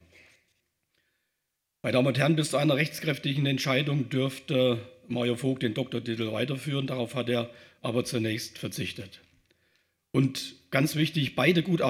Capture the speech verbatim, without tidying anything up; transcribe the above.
Meine Damen und Herren, bis zu einer rechtskräftigen Entscheidung dürfte Meyer-Vogt den Doktortitel weiterführen. Darauf hat er aber zunächst verzichtet. Und ganz wichtig, beide Gutachten